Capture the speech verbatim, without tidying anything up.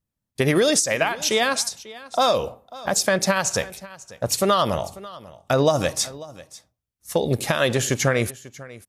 Did he really say that? She asked. Oh, that's fantastic. That's phenomenal. I love it. Fulton County District Attorney